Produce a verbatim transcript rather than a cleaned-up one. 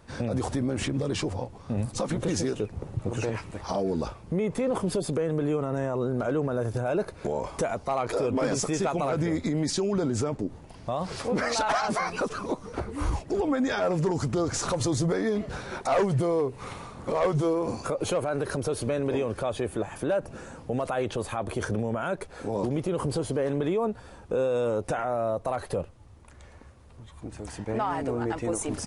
غادي اختي ما نمشي لداري نشوفها صافي بليزير. ها والله مئتين وخمسة وسبعين مليون انايا المعلومه اللي عطيتها لك تاع التراكتور. ما يسقسيكم هذه ايميسيون ولا لي زامبو؟ ها والله ماني عارف دروك خمسة وسبعين عاود عاود. شوف عندك خمسة وسبعين مليون كاشي في الحفلات وما تعيطش صحابك يخدموا معاك و275 مليون تاع تراكتور. خمسة وسبعين لا هذا امبوسيبل.